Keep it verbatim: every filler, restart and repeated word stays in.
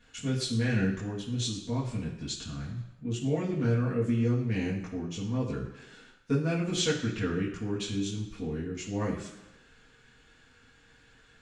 Smith's manner towards Missus Boffin at this time was more the manner of a young man towards a mother than that of a secretary towards his employer's wife.